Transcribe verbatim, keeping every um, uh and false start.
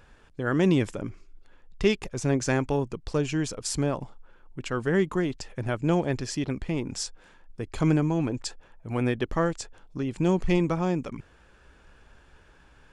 There are many of them. Take, as an example, the pleasures of smell, which are very great and have no antecedent pains. They come in a moment, and when they depart, leave no pain behind them.